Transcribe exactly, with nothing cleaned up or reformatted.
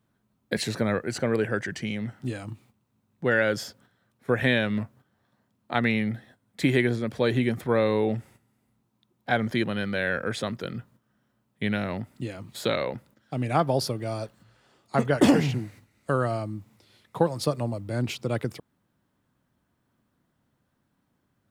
it's just gonna it's gonna really hurt your team. Yeah. Whereas for him, I mean, T. Higgins doesn't play, he can throw Adam Thielen in there or something, you know. Yeah. So I mean, I've also got I've got Christian or um, Cortland Sutton on my bench that I could throw.